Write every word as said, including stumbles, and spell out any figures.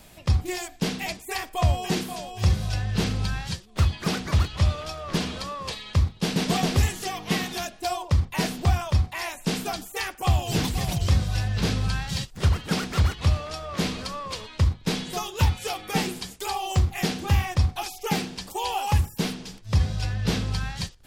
Give examples.